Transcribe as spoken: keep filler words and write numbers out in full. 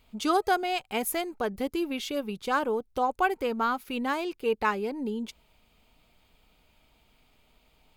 જો તમે એસએન પદ્ધતિ વિશે વિચારો તો પણ તેમાં ફિનાઇલ કેટાયનની